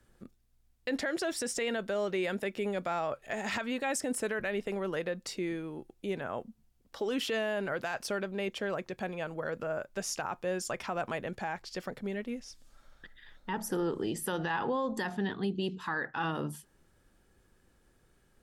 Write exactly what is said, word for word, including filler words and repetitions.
In terms of sustainability, I'm thinking about, have you guys considered anything related to, you know, pollution or that sort of nature, like depending on where the, the stop is, like how that might impact different communities? Absolutely. So that will definitely be part of